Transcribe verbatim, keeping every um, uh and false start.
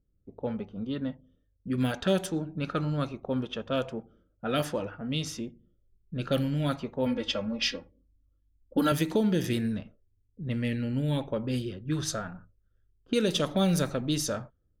kikombe kingine. Jumatatu nikanunua kikombe cha tatu, alafu Alhamisi nikanunua kikombe cha mwisho. Kuna vikombe vinne nimenunua kwa bei ya juu sana. Kile cha kwanza kabisa